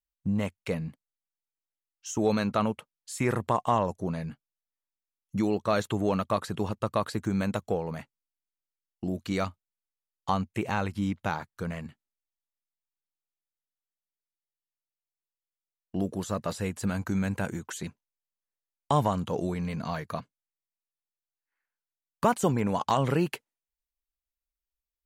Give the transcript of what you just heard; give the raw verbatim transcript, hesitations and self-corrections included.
Necken. Suomentanut Sirpa Alkunen. Julkaistu vuonna kaksituhattakaksikymmentäkolme. Lukija Antti L J Pääkkönen. Luku sata seitsemänkymmentäyksi. Avantouinnin aika. Katso minua, Alrik!